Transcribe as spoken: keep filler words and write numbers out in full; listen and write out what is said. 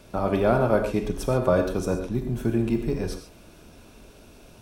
Ariane-Rakete zwei weitere Satelliten für den G P S.